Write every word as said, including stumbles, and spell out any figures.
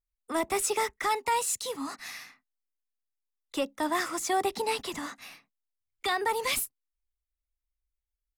私が艦隊指揮を？結果は保証できないけど、頑張ります。